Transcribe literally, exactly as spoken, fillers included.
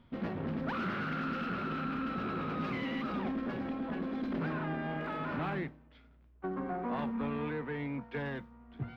Night of the Living Dead.